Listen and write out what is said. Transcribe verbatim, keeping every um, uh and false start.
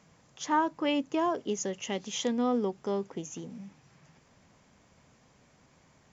Char Kway Teow IS A Traditional Local Cuisine